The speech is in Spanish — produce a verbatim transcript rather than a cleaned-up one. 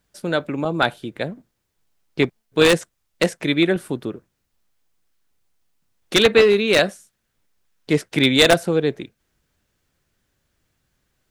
una pluma mágica que puedes escribir el futuro. ¿Qué le pedirías que escribiera sobre ti?